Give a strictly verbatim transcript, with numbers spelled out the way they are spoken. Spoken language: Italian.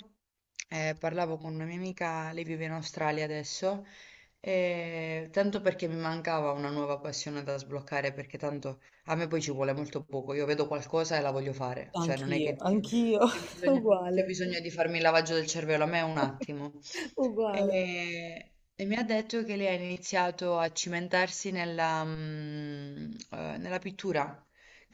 eh, parlavo con una mia amica, lei vive in Australia adesso, e tanto perché mi mancava una nuova passione da sbloccare, perché tanto a me poi ci vuole molto poco, io vedo qualcosa e la voglio fare, cioè non è Anch'io, che anch'io, c'è bisogno, c'è uguale, bisogno di farmi il lavaggio del cervello, a me è un attimo. uguale. E, e mi ha detto che lei ha iniziato a cimentarsi nella, mm, eh, nella pittura,